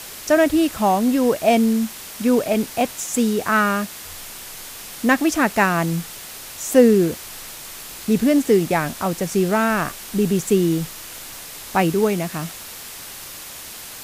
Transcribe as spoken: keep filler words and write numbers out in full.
เจ้าหน้าที่ของ ยู เอ็น ยู เอ็น เอช ซี อาร์ นักวิชาการสื่อมีเพื่อนสื่ออย่างอัลจาซีรา บี บี ซี ไปด้วยนะคะ